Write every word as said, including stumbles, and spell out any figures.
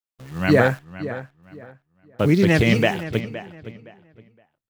Remember? Yeah. Remember? Yeah. Remember? Yeah. But we didn't have came back. But came back.